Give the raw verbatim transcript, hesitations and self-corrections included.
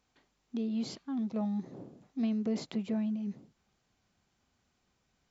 they use angklung members to join them